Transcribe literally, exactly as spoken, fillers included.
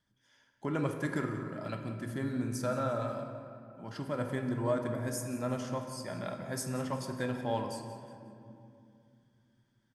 كل ما افتكر انا كنت فين من سنة واشوف انا فين دلوقتي، بحس ان انا الشخص، يعني بحس ان انا شخص تاني خالص.